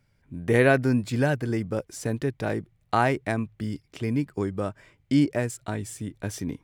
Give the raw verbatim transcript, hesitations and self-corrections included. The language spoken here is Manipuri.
ꯙꯦꯔꯥꯗꯨꯟ ꯖꯤꯂꯥꯗ ꯂꯩꯕ ꯁꯦꯟꯇꯔ ꯇꯥꯏꯞ ꯑꯥꯏ ꯑꯦꯝ ꯄꯤ ꯀ꯭ꯂꯤꯅꯤꯛ ꯑꯣꯏꯕ ꯏ ꯑꯦꯁ ꯑꯥꯏ ꯁꯤ ꯑꯁꯤꯅꯤ꯫